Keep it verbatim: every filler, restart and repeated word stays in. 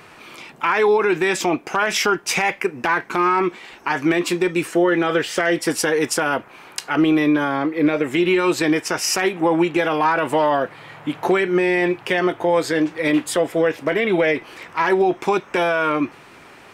I ordered this on pressure tech dot com. I've mentioned it before in other sites. It's a, it's a, I mean in um, in other videos, and it's a site where we get a lot of our equipment, chemicals, and and so forth. But anyway, I will put the